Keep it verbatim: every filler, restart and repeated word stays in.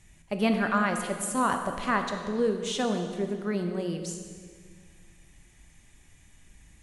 Again her eyes had sought the patch of blue showing through the green leaves.